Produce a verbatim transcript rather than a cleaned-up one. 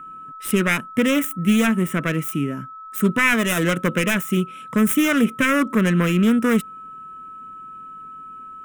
Lleva tres días desaparecida. Su padre, Alberto Perazzi, consigue el listado con el movimiento de